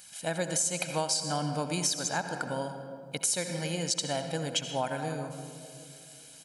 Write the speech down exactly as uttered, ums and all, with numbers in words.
If ever the sic vos non vobis was applicable, it certainly is to that village of Waterloo.